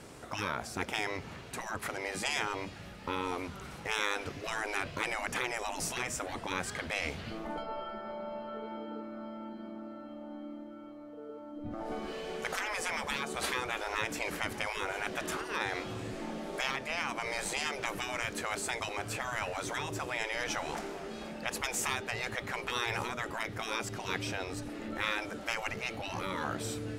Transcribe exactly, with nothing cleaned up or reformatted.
class. I came to work for the museum um, and learned that I knew a tiny little slice of what glass could be. The Cray Museum of Glass was founded in nineteen fifty-one, and at the time, the idea of a museum devoted to a single material was relatively unusual. It's been said that you could combine other great glass collections and they would equal ours.